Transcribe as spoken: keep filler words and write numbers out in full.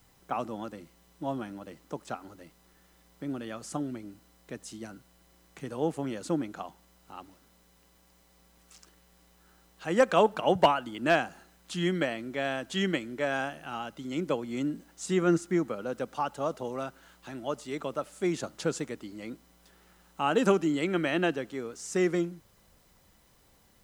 教導我哋、安慰我哋、督責我哋，俾我哋有生命嘅指引。祈禱奉耶穌名求，阿門。喺一九九八年呢，著名嘅著名嘅啊電影導演 Steven Spielberg 咧就拍咗一套咧，係我自己覺得非常出色嘅電影。啊，呢套電影嘅名咧就叫 Saving